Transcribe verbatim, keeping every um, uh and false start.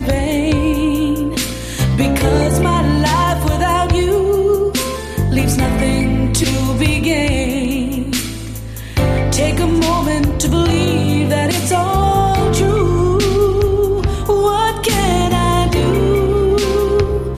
vain, because my life without you leaves nothing to be gained. Take a moment to believe that it's all true. What can I do?